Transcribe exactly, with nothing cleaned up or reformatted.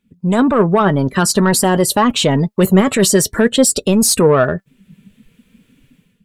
Number one in customer satisfaction with mattresses purchased in-store.